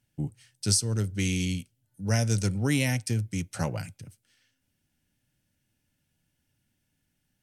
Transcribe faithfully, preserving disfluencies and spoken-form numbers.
to sort of be, rather than reactive, be proactive.